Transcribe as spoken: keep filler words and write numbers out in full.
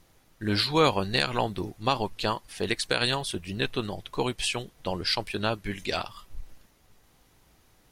Le joueur néerlando-marocain fait l'expérience d'une étonnante corruption dans le championnat bulgare.